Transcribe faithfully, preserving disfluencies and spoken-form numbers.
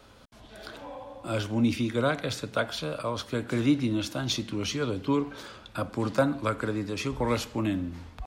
Es bonificarà aquesta taxa als que acreditin estar en situació d'atur aportant l'acreditació corresponent.